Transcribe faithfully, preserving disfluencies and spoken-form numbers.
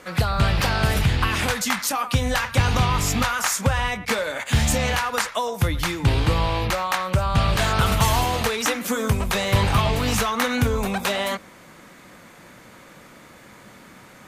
Gone, gone. I heard you talking like I lost my swagger. Said I was over you, wrong, wrong, wrong, wrong. I'm always improving, always on the move.